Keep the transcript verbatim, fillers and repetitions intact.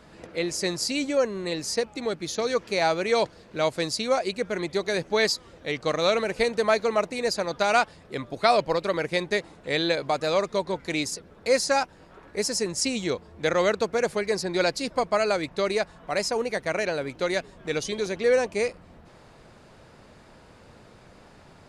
El sencillo en el séptimo episodio que abrió la ofensiva y que permitió que después el corredor emergente Michael Martínez anotara, empujado por otro emergente, el bateador Coco Cris. Esa Ese sencillo de Roberto Pérez fue el que encendió la chispa para la victoria, para esa única carrera en la victoria de los Indios de Cleveland, que